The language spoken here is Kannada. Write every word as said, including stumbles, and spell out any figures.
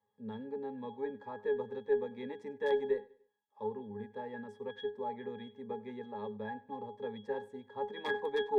ನಂಗೆ ನನ್ನ ಮಗುವಿನ ಖಾತೆ ಭದ್ರತೆ ಬಗ್ಗೆನೇ ಚಿಂತೆ ಆಗಿದೆ. ಅವರು ಉಳಿತಾಯನ ಸುರಕ್ಷಿತವಾಗಿಡೋ ರೀತಿ ಬಗ್ಗೆ ಎಲ್ಲ ಬ್ಯಾಂಕ್ನವ್ರ ಹತ್ರ ವಿಚಾರಿಸಿ ಖಾತ್ರಿ ಮಾಡ್ಕೋಬೇಕು.